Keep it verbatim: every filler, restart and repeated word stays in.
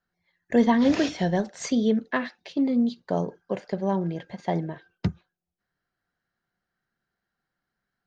Roedd angen gweithio fel tîm ac yn unigol wrth gyflawni'r pethau yma.